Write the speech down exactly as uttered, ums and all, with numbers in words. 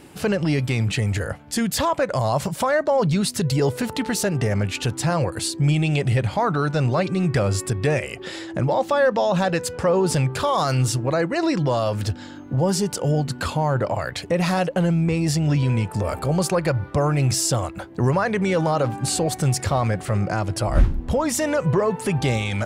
Definitely a game changer. To top it off, Fireball used to deal fifty percent damage to towers, meaning it hit harder than Lightning does today. And while Fireball had its pros and cons, what I really loved was its old card art. It had an amazingly unique look, almost like a burning sun. It reminded me a lot of Solstin's Comet from Avatar. Poison broke the game